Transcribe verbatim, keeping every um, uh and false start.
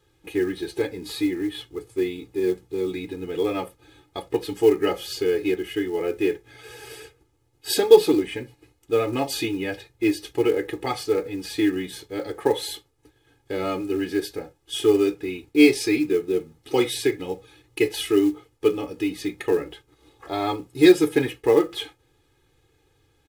Key resistor in series with the, the, the lead in the middle, and I've, I've put some photographs uh, here to show you what I did. Simple solution that I've not seen yet is to put a capacitor in series uh, across um, the resistor so that the A C, the, the voice signal, gets through but not a D C current. Um, here's the finished product.